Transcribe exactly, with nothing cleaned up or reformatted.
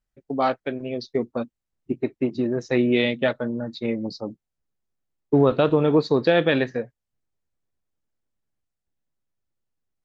को बात करनी है उसके ऊपर कि कितनी चीजें सही है, क्या करना चाहिए वो सब। तू बता, तूने कुछ सोचा है पहले से?